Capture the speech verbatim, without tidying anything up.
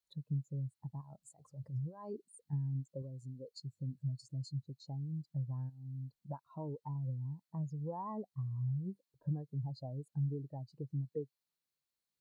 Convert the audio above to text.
talking to us about sex workers' rights and the ways in which he thinks legislation should change around that whole area, as well as promoting her shows. I'm really glad she gives them a big